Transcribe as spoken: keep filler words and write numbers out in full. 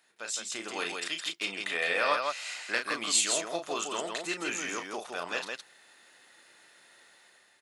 capacité hydroélectrique et nucléaire. La Commission propose donc des mesures pour permettre